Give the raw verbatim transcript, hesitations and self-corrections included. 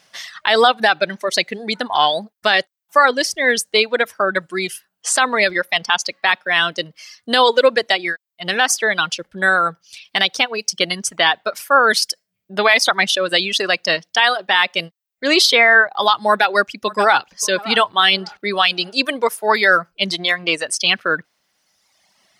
I love that, but unfortunately I couldn't read them all. But for our listeners, they would have heard a brief summary of your fantastic background and know a little bit that you're an investor, an entrepreneur, and I can't wait to get into that. But first, the way I start my show is I usually like to dial it back and really share a lot more about where people grew up. So if you don't mind rewinding, even before your engineering days at Stanford,